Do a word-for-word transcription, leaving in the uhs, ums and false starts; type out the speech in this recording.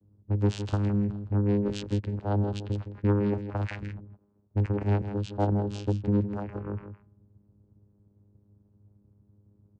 This time, Harry was speaking almost with fury of passion, and her aunt was almost subdued by her.